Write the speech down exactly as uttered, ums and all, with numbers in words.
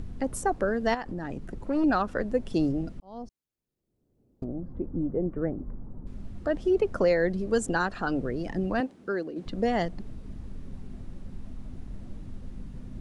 At supper that night, the queen offered the king all things to eat and drink, but he declared he was not hungry and went early to bed.